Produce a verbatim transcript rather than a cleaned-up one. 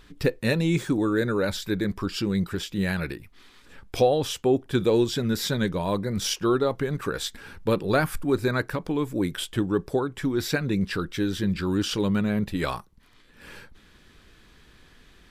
to any who were interested in pursuing Christianity. Paul spoke to those in the synagogue and stirred up interest, but left within a couple of weeks to report to ascending churches in Jerusalem and Antioch.